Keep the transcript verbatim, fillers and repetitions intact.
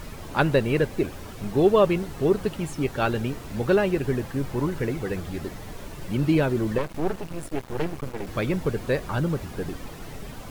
அந்த நேரத்தில் கோவாவின் போர்த்துகீசிய காலனி முகலாயர்களுக்கு பொருள்களை வழங்கியது, இந்தியாவில் உள்ள போர்த்துகீசிய துறைமுகங்களை பயன்படுத்த அனுமதித்தது.